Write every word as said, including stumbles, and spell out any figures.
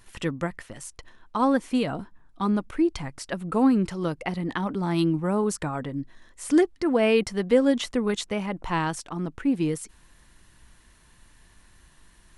After breakfast, Alethea, on the pretext of going to look at an outlying rose garden, slipped away to the village through which they had passed on the previous